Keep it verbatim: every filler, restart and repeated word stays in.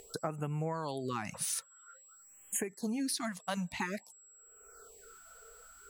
of the moral life. Fred, can you sort of unpack